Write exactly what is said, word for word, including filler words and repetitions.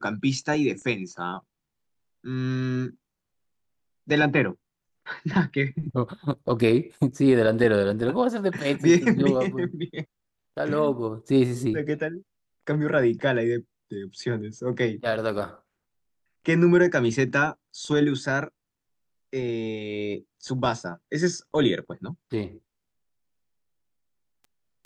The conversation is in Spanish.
campista y defensa. Mm, delantero. Nada que O- Ok, sí, delantero, delantero. ¿Cómo va a ser defensa este Bien, tío? bien, Pues, bien. está loco. Sí, sí, sí. ¿Qué tal? Cambio radical ahí de, de opciones. Ok. Ya, verdad acá. ¿Qué número de camiseta suele usar eh, Tsubasa? Ese es Oliver, pues, ¿no? Sí.